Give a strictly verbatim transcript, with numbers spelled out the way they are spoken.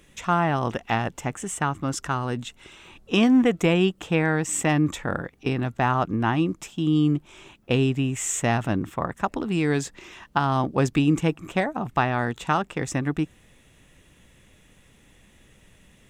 child at Texas Southmost College in the daycare center in about nineteen eighty-seven. For a couple of years, uh, was being taken care of by our child care center.